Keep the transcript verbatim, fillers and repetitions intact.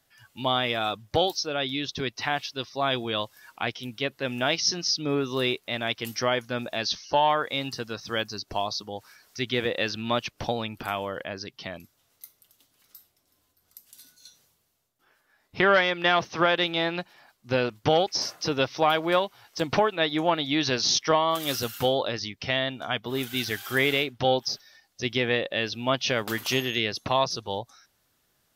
my uh, bolts that I use to attach the flywheel, I can get them nice and smoothly, and I can drive them as far into the threads as possible to give it as much pulling power as it can. Here I am now threading in the bolts to the flywheel. It's important that you want to use as strong as a bolt as you can. I believe these are grade eight bolts to give it as much uh, rigidity as possible.